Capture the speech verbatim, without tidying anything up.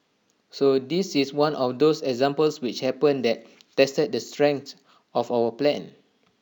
so this is one of those examples which happened that tested the strength of our plan